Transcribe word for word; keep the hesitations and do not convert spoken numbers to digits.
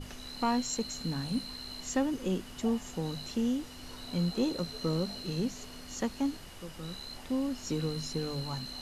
five six nine seven eight two four T and date of birth is second October two thousand one.